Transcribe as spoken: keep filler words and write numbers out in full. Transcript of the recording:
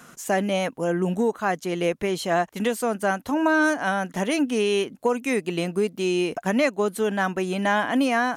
산에 룽구 카제레 페샤 딘더선잔 통마 다른기 고르교기 랭귀디 간에 고조 남바이나 아니야